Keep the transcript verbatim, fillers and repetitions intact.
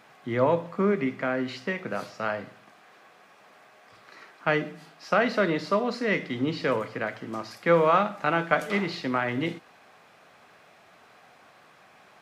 よく理解してください。はい、最初に創世記に章を開きます。今日は田中絵里姉妹に